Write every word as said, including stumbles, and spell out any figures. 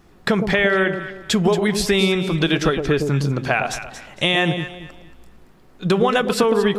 compared to what we've seen from the Detroit Pistons in the past. And the one episode where we